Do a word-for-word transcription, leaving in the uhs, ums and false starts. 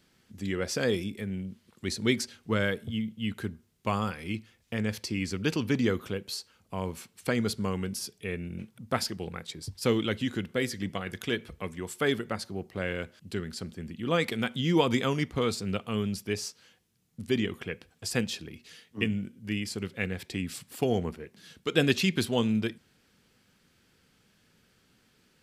the U S A in recent weeks, where you, you could buy N F Ts of little video clips of famous moments in basketball matches. So like you could basically buy the clip of your favorite basketball player doing something that you like, and that you are the only person that owns this video clip, essentially, mm. in the sort of N F T f- form of it. But then the cheapest one that